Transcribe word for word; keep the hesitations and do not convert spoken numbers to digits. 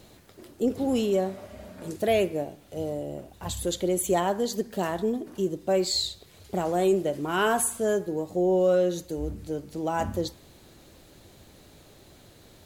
incluía entrega uh, às pessoas carenciadas de carne e de peixe, para além da massa, do arroz, do, de, de latas.